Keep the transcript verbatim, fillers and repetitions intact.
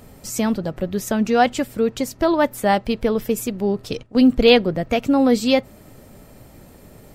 cento da produção de hortifrutis pelo WhatsApp e pelo Facebook. O emprego da tecnologia